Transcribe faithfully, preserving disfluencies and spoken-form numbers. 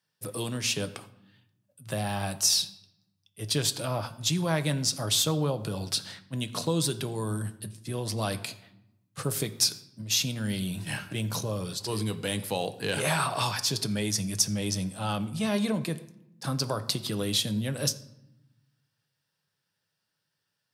the ownership that it just, uh, G-Wagons are so well built. When you close a door, it feels like perfect machinery yeah. being closed. Closing a bank vault. Yeah. Yeah. Oh, it's just amazing. It's amazing. Um, yeah, you don't get tons of articulation. You know,